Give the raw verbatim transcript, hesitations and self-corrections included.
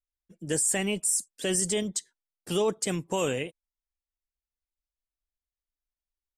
the Senate's president pro tempore.